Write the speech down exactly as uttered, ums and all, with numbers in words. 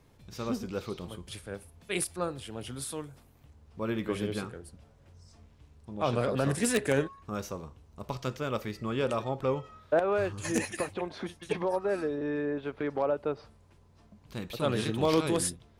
Ça va, c'était de la flotte en dessous. J'ai fait faceplant, j'ai mangé le sol. Bon allez les gars, j'ai bien. On, ah, on, a, on a maîtrisé quand même. Ouais, ça va. À part Tintin, elle a failli se noyer à la rampe là-haut. Ah ouais, je suis parti en dessous du bordel et j'ai failli boire la tasse. Putain, et puis attends, mais j'ai moi l'auto aussi.